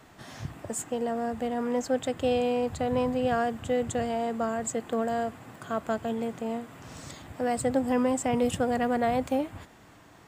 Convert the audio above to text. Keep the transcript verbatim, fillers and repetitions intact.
इसके अलावा फिर हमने सोचा कि चलें जी आज जो है बाहर से थोड़ा खा पा कर लेते हैं। वैसे तो घर में सैंडविच वगैरह बनाए थे,